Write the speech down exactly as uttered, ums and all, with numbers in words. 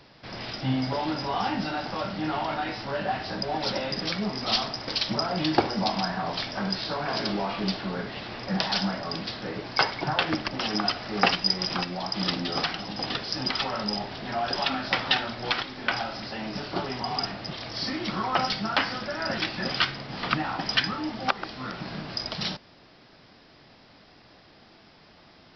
the Romans lines, and I thought, you know, a nice red accent wall would add to the room. Uh, when I usually bought my house, I was so happy to walk into it and have my own space. How are you feeling that feeling today as you walk into your home? It's incredible. You know, I find myself kind of walking through the house and saying, is this really mine? See, growing up's not so bad, you think? Now, little boys room.